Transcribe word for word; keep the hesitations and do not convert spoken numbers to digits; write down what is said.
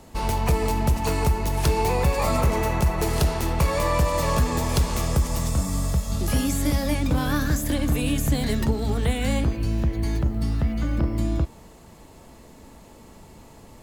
Visele noastre, visele bune